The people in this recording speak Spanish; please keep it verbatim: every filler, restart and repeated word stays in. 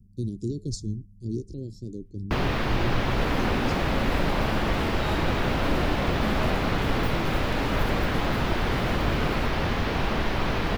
En aquella ocasión había trabajado con...